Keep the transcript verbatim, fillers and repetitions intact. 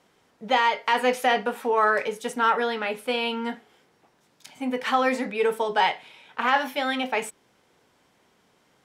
that, as I've said before, is just not really my thing. I think the colors are beautiful, but I have a feeling if I